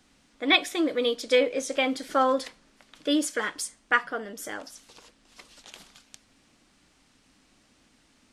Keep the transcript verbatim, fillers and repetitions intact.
The next thing that we need to do is again to fold these flaps back on themselves.